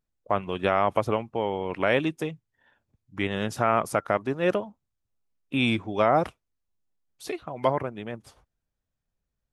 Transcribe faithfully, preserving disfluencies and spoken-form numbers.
Cuando ya pasaron por la élite, vienen a sacar dinero y jugar, sí, a un bajo rendimiento.